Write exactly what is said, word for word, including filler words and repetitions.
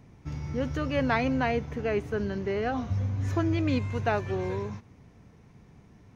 이쪽에 라임라이트가 있었는데요. 손님이 이쁘다고